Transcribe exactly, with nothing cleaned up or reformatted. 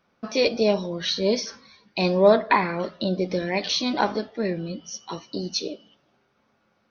mounted their horses, and rode out in the direction of the pyramids of Egypt.